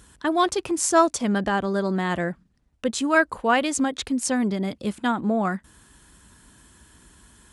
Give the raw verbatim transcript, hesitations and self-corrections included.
I want to consult him about a little matter, but you are quite as much concerned in it, if not more.